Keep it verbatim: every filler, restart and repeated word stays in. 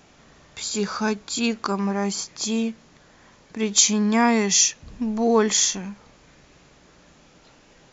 психотикам расти причиняешь больше